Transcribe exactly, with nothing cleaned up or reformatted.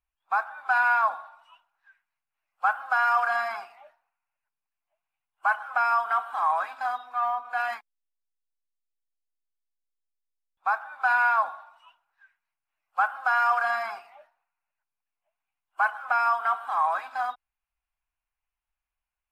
Bánh bao. Bánh bao đây. Bánh bao nóng hổi thơm ngon đây. Bánh bao. Bánh bao đây. Bánh bao nóng hổi thơm